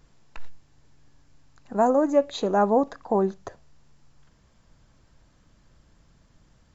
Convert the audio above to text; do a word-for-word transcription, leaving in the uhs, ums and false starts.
володя пчеловод кольт